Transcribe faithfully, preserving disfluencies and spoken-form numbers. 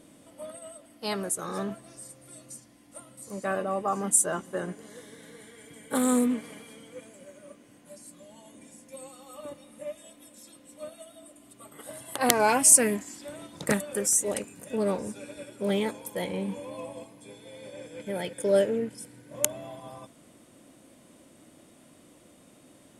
Amazon. I got it all by myself, and um I also got this like little lamp thing. It like glows.